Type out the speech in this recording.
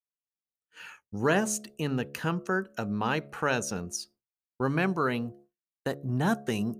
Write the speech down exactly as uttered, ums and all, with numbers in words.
Rest in the comfort of my presence, remembering that nothing